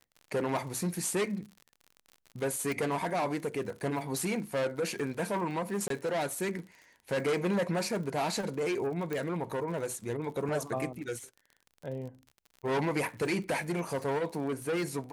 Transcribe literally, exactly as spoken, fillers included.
كانوا محبوسين في السجن، بس كانوا حاجة عبيطة كده، كانوا محبوسين فدخلوا المافيا سيطروا على السجن. فجايبين لك مشهد بتاع عشر دقايق وهم بيعملوا مكرونة، بس بيعملوا مكرونة اه. سباجيتي بس. ايوه. وهم بيح... طريقة تحضير الخطوات وازاي الظباط